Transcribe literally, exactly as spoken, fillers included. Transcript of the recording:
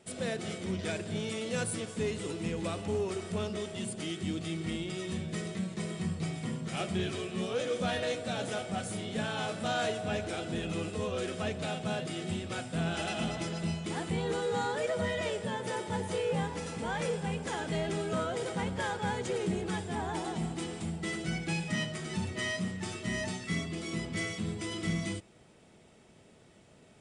Pede do jardim, assim fez o meu amor quando despediu de mim. Cabelo loiro, vai lá em casa passear, vai, vai, cabelo loiro, vai acabar de me matar. Cabelo loiro, vai lá em casa passear, vai, vai, cabelo loiro, vai acabar de me matar.